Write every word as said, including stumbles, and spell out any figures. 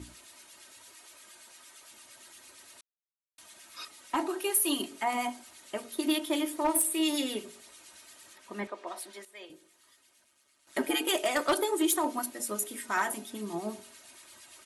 É porque assim, é, eu queria que ele fosse, como é que eu posso dizer? Eu queria que, eu, eu tenho visto algumas pessoas que fazem, que montam,